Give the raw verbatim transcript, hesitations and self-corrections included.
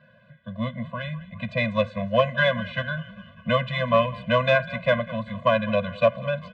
They're gluten-free. It contains less than one gram of sugar, no G M Os, no nasty chemicals you'll find in other supplements.